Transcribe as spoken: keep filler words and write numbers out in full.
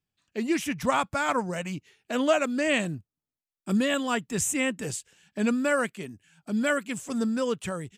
And you should drop out already and let a man, a man like DeSantis, an American, American from the military,